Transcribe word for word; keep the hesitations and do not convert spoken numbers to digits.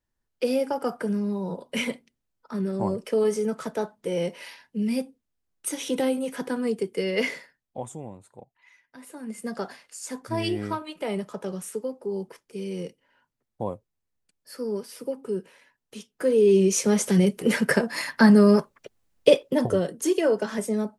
映画学の、えあの、はい。教授の方って、めっちゃ左に傾いてて、あ、そうなんですか。あ、そうなんです。なんか、社え会派え、みたいな方がすごく多くて、はい。そう、すごくびっくりしましたねって。なんか、あの、え、なんはい。か、授業が始まっ